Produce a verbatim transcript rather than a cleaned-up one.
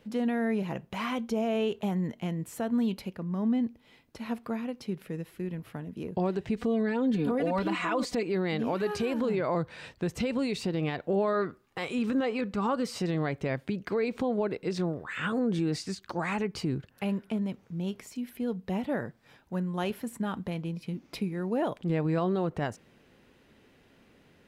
dinner, you had a bad day, and, and suddenly you take a moment to have gratitude for the food in front of you. Or the people around you, or the, or the house that you're in, yeah. or the table you're, or the table you're sitting at, or even that your dog is sitting right there. Be grateful what is around you. It's just gratitude. And and it makes you feel better when life is not bending to, to your will. Yeah, we all know what that's.